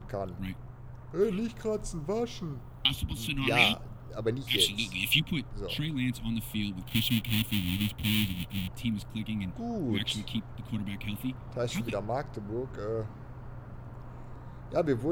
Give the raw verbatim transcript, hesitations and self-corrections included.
kann. Right. Hey, nicht kratzen, waschen. Possible scenario. Ja, aber nicht Absolutely. Jetzt. If you put so. Trey Lance on the field with Christian McCaffrey and all these players and, and the team is clicking and Gut. You actually keep the quarterback healthy. Das heißt schon wieder Magdeburg. Äh, ja, wir wurden